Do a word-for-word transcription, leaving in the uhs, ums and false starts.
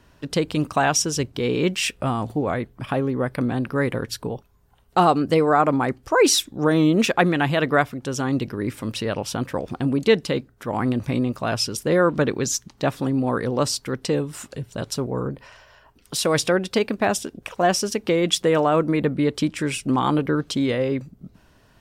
taking classes at Gage, uh, who I highly recommend, great art school. Um, they were out of my price range. I mean, I had a graphic design degree from Seattle Central, and we did take drawing and painting classes there, but it was definitely more illustrative, if that's a word. So I started taking classes at Gage. They allowed me to be a teacher's monitor, T A.